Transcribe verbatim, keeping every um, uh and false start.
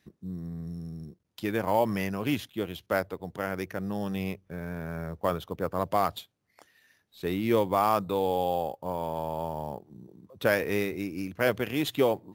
mh, chiederò meno rischio rispetto a comprare dei cannoni eh, quando è scoppiata la pace. Se io vado, oh, cioè eh, il premio per rischio